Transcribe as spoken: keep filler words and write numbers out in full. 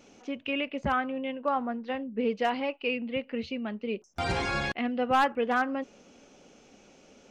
बातचीत के लिए किसान यूनियन को आमंत्रण भेजा है केंद्रीय कृषि मंत्री। अहमदाबाद प्रधानमंत्री